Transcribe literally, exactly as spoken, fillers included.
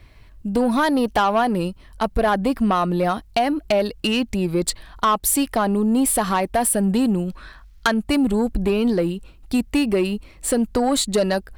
ਦੋਹਾਂ ਨੇਤਾਵਾਂ ਨੇ ਅਪਰਾਧਿਕ ਮਾਮਲਿਆਂ ਐੱਮ ਐੱਲ ਏ ਟੀ ਵਿੱਚ ਆਪਸੀ ਕਾਨੂੰਨੀ ਸਹਾਇਤਾ ਸੰਧੀ ਨੂੰ ਅੰਤਿਮ ਰੂਪ ਦੇਣ ਲਈ ਕੀਤੀ ਗਈ ਸੰਤੋਸ਼ਜਨਕ